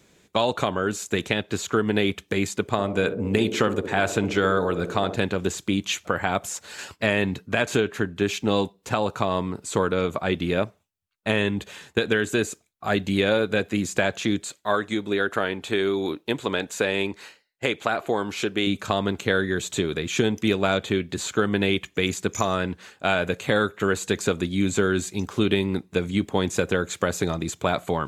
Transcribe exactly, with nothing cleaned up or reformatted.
all comers. They can't discriminate based upon the nature of the passenger or the content of the speech, perhaps. And that's a traditional telecom sort of idea. And that there's this idea that these statutes arguably are trying to implement, saying, hey, platforms should be common carriers too. They shouldn't be allowed to discriminate based upon uh, the characteristics of the users, including the viewpoints that they're expressing on these platforms.